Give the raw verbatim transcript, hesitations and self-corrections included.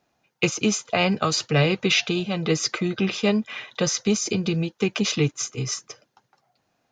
Es ist ein aus Blei bestehendes Kügelchen, das bis in die Mitte geschlitzt ist.